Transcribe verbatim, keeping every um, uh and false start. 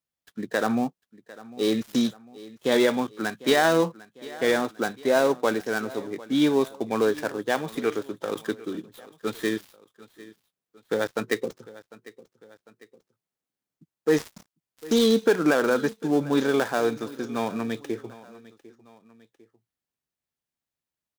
explicáramos el sí que habíamos planteado, que habíamos planteado, cuáles eran los objetivos, cómo lo desarrollamos y los resultados que obtuvimos. Entonces, fue bastante corto, fue bastante corto, fue bastante corto. Pues sí, pero la verdad estuvo muy relajado, entonces no, no me quejo, no, no me quejo, no, no me quejo.